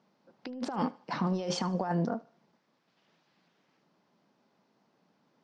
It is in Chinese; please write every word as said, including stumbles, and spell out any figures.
殡葬行业相关的。